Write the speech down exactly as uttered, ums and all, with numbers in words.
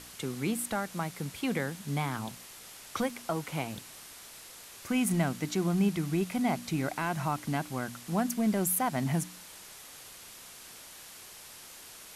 to restart my computer now. Click OK. Please note that you will need to reconnect to your ad hoc network once Windows seven has